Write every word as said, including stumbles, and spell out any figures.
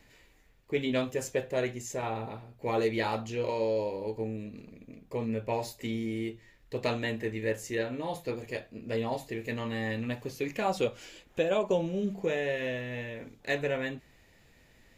Quindi non ti aspettare chissà quale viaggio con, con posti totalmente diversi dal nostro, perché, dai nostri, perché non è, non è questo il caso, però comunque è veramente